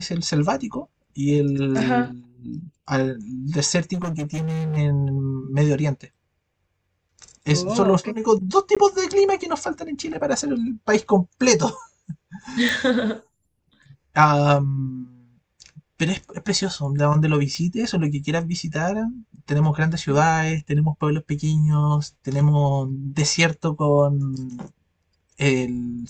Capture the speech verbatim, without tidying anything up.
es el selvático y el, el desértico que tienen en Medio Oriente. Es, oh, son los okay. únicos dos tipos de clima que nos faltan en Chile para hacer el país completo. um, pero es, es precioso, de donde lo visites o lo que quieras visitar. Tenemos grandes ciudades, tenemos pueblos pequeños, tenemos desierto con el